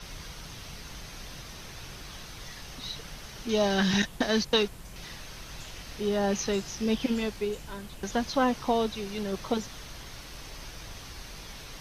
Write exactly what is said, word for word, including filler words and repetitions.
Yeah. So yeah, so it's making me a bit anxious. That's why I called you, you know, because